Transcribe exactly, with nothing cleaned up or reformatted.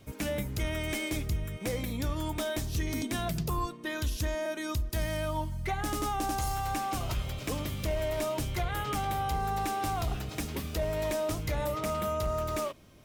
Entreguei, nenhuma tinha o teu cheiro e o teu calor. O teu calor, o teu calor.